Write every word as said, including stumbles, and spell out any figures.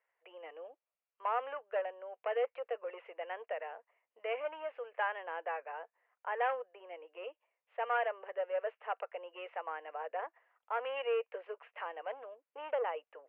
ದೀನನು ಮಾಮ್ಲುಕ್ಗಳನ್ನು ಪದಚ್ಯುತಗೊಳಿಸಿದ ನಂತರ ದೆಹಲಿಯ ಸುಲ್ತಾನನಾದಾಗ ಅಲಾವುದ್ದೀನನಿಗೆ ಸಮಾರಂಭದ ವ್ಯವಸ್ಥಾಪಕನಿಗೆ ಸಮಾನವಾದ ಅಮೀರ್-ಎ-ತುಜುಕ್ ಸ್ಥಾನವನ್ನು ನೀಡಲಾಯಿತು.